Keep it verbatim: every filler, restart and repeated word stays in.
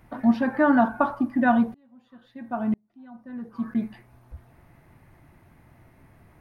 ont chacun leurs particularités recherchées par une clientèle typique.